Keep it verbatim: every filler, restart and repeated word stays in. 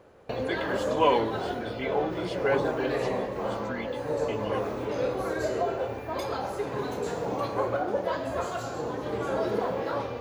Vickers Close is the oldest residential street in Europe.